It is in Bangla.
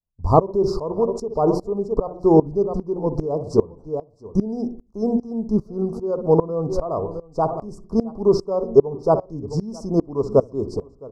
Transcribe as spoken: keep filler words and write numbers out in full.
ভারতের সর্বোচ্চ পারিশ্রমিকপ্রাপ্ত অভিনেত্রীদের মধ্যে একজন। তিনি তিন তিনটি ফিল্মফেয়ার মনোনয়ন ছাড়াও চারটি স্ক্রিন পুরস্কার এবং চারটি জি সিনে পুরস্কার পেয়েছেন।